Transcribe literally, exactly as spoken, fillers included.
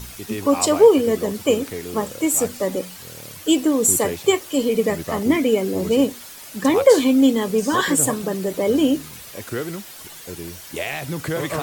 ಕೊಂಚವೂ ಇಲ್ಲದಂತೆ ವರ್ತಿಸುತ್ತದೆ. ಇದು ಸತ್ಯಕ್ಕೆ ಹಿಡಿದ ಕನ್ನಡಿಯಲ್ಲವೇ? ಗಂಡು ಹೆಣ್ಣಿನ ವಿವಾಹ ಸಂಬಂಧದಲ್ಲಿ